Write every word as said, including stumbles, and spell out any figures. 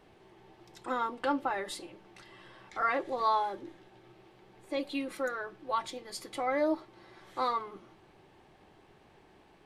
um, gunfire scene. Alright, well, uh, thank you for watching this tutorial. Um,